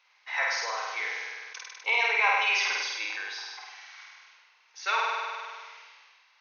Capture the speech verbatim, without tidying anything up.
hex lot here. And they got these for the speakers. So,